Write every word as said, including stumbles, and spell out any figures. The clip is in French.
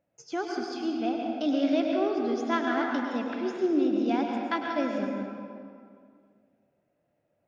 Les questions se suivaient et les réponses de Sarah étaient plus immédiates à présent.